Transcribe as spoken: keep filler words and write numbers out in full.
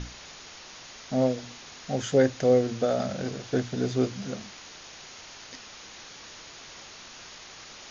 اه، وشوية توابل بقى، فلفل اسود.